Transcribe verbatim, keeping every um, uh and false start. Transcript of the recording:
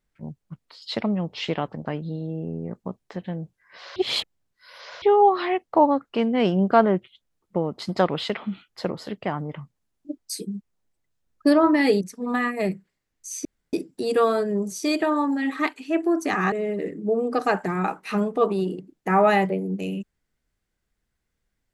뭐 실험용 쥐라든가 이것들은 필요할 것 같긴 해. 인간을 뭐 진짜로 실험체로 쓸 게 아니라. 그치. 그러면 이 정말 시- 이런 실험을 하- 해보지 않을 뭔가가 나, 방법이 나와야 되는데.